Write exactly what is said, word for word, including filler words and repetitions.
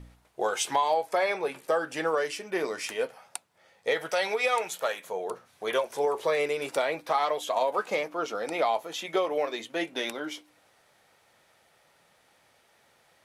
We're a small family, third generation dealership. Everything we own's paid for. We don't floor plan anything. Titles to all of our campers are in the office. You go to one of these big dealers,